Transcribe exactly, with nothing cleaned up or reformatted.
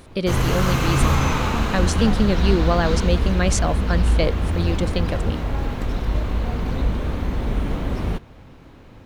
It is the only reason. I was thinking of you while I was making myself unfit for you to think of me.